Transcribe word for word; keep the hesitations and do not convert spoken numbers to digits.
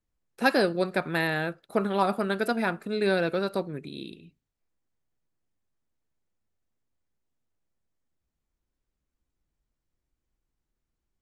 ถ้าเกิดวนกลับมาคนทั้งร้อยคนนั้นก็จะพยายามขึ้นเรือแล้วก็จะจมอยู่ดี